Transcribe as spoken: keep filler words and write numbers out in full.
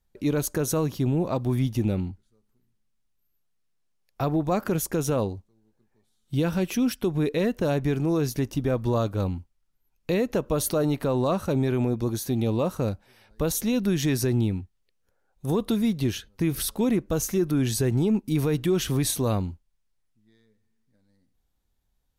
и рассказал ему об увиденном. Абу Бакр сказал: «Я хочу, чтобы это обернулось для тебя благом. Это посланник Аллаха, мир ему и благословение Аллаха, последуй же за ним. Вот увидишь, ты вскоре последуешь за ним и войдешь в ислам».